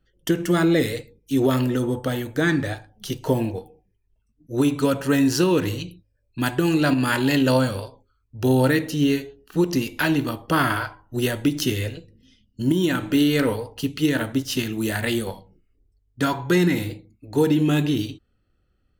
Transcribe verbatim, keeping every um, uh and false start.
tutwalle i wang lobo pa Uganda ki Congo. Wi got Rwenzori madong lamalle loyo bore tye puti alip apar wi abicel, mia abiro ki pyera abicel wi aryo. Dok bene godi magi